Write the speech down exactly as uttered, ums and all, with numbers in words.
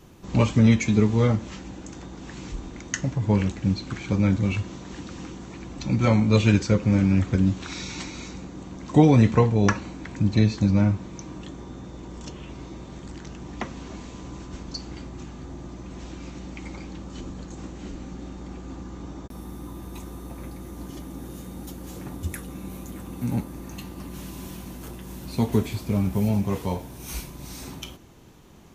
Может, меню чуть другое. Ну, похоже, в принципе, все одно и то же. Ну, прям даже рецепты, наверное, не ходили. Колу не пробовал. Здесь, не знаю. Ну, сок очень странный, по-моему, пропал.